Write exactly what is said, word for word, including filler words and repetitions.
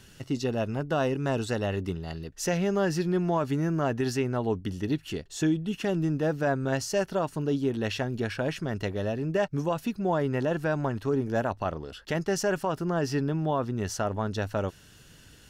nəticələrinə dair məruzələri dinlənilib. Səhiyyə nazirinin müavini Nadir Zeynalov bildirib ki, Söyüdlü kəndində və müəssisə ətrafında yerləşən yaşayış məntəqələrində müvafiq müayinələr və monitorinqlər aparılır. Kənd Təsərrüfatı Nazirinin müavini Sarvan Cəfərov